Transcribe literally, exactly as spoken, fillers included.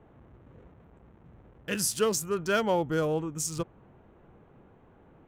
It's just the demo build. This is a